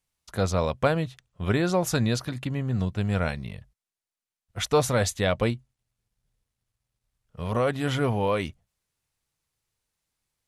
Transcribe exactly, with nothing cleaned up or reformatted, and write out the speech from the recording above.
— сказала память, врезался несколькими минутами ранее. «Что с растяпой?» «Вроде живой».